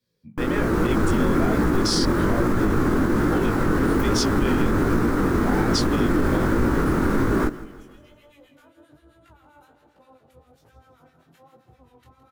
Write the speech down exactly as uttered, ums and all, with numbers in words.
they made a big deal out of this card only basically last week.